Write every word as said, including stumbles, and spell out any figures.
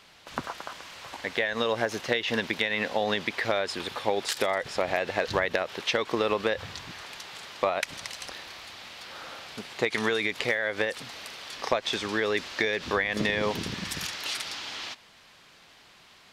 Again, a little hesitation in the beginning only because it was a cold start, so I had to ride out the choke a little bit. But I've taken really good care of it. Clutch is really good, brand new.